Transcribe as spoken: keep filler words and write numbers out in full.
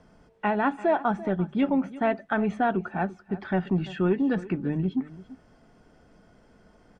Erlasse aus der Regierungszeit Ammisaduqas betreffen die Schulden des gewöhnlichen